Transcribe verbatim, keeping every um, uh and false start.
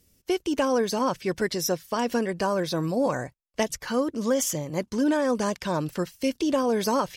fifty dollars off your purchase of five hundred dollars or more. That's code LISTEN at Blue Nile dot com for fifty dollars off